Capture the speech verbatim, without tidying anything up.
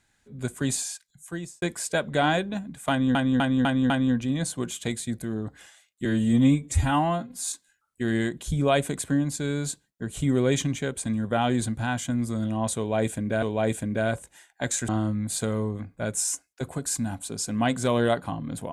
the free free six-step guide to finding your, finding, your, finding, your, finding, your, finding your genius, which takes you through your unique talents, your key life experiences, your key relationships, and your values and passions, and then also life and death, life and death exercise. Um, so that's the quick synopsis, and mike zeller dot com as well.